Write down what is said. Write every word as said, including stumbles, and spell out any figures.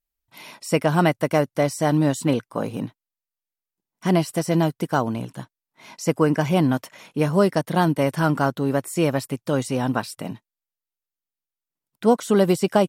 sekä hametta käyttäessään myös nilkkoihin. Hänestä se näytti kauniilta, se kuinka hennot ja hoikat ranteet hankautuivat sievästi toisiaan vasten. Tuoksu levisi kaikki